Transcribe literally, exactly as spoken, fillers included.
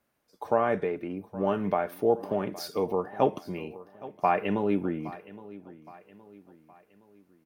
Cry Baby won by four points over Help Me by Emily Reed.